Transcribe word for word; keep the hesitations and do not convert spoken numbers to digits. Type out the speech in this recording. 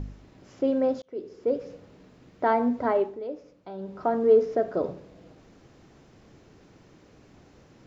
Simei Street six, Tan Tye Place and Conway Circle